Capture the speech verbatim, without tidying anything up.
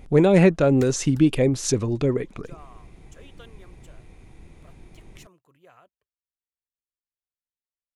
When I had done this, he became civil directly.